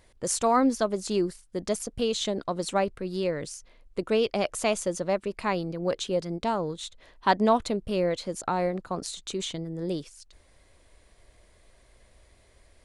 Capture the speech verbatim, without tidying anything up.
The storms of his youth, the dissipation of his riper years, the great excesses of every kind in which he had indulged, had not impaired his iron constitution in the least.